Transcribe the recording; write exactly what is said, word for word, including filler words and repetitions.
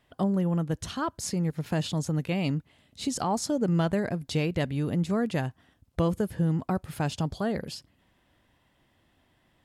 only one of the top senior professionals in the game, she's also the mother of J W and Georgia, both of whom are professional players.